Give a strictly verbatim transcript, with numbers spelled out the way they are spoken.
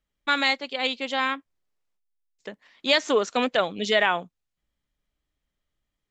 Uma meta que, aí que eu já. E as suas, como estão, no geral?